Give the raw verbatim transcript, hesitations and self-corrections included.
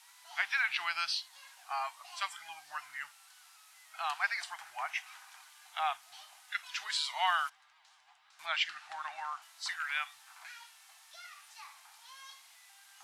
I did enjoy this. Uh, sounds like a little bit more than you. Um, I think it's worth a watch. Um, if the choices are Last Unicorn or Secret M,